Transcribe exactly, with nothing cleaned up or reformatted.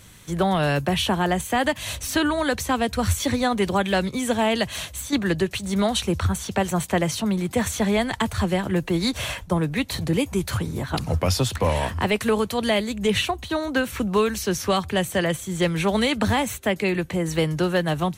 président Bachar al-Assad. Selon l'Observatoire syrien des droits de l'homme, Israël cible depuis dimanche les principales installations militaires syriennes à travers le pays dans le but de les détruire. On passe au sport. Avec le retour de la Ligue des champions de football ce soir, place à la sixième journée. Brest accueille le P S V Eindhoven à vingt